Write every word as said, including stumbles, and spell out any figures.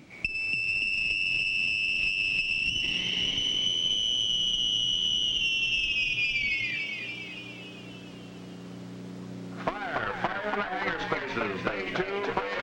Fire! Fire in the hangar spaces. They two.